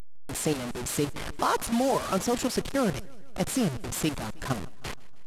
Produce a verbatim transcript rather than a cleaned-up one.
C N B C. Lots more on Social Security at C N B C dot com.